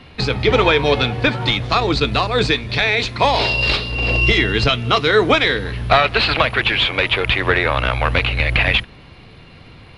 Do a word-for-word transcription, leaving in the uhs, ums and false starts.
have given away more than fifty thousand dollars in cash calls. Here's another winner. Uh, this is Mike Richards from H O T Radio, and we're making a cash